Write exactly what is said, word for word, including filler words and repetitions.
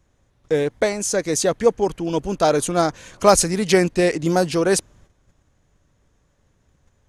eh, pensa che sia più opportuno puntare su una classe dirigente di maggiore esperienza